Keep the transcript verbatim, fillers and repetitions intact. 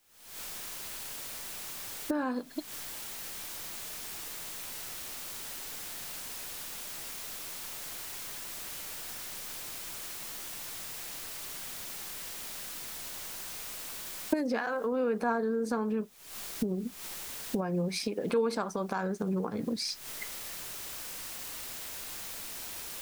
那真的假的？我以为大家就是上去，嗯，玩游戏的。就我小时候，大家就上去玩游戏。